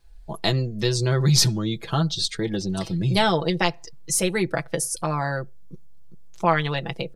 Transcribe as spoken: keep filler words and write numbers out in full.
Well, and there's no reason why you can't just treat it as another meal. No, in fact, savory breakfasts are far and away my favorite.